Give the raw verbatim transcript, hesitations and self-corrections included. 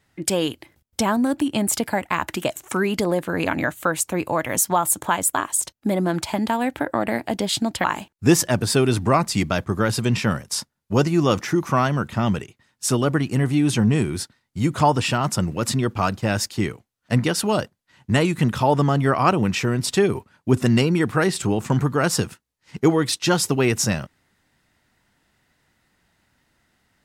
Date. Download the Instacart app to get free delivery on your first three orders while supplies last. Minimum ten dollars per order. Additional term. This episode is brought to you by Progressive Insurance. Whether you love true crime or comedy, celebrity interviews or news, you call the shots on what's in your podcast queue. And guess what? Now you can call them on your auto insurance too with the Name Your Price tool from Progressive. It works just the way it sounds.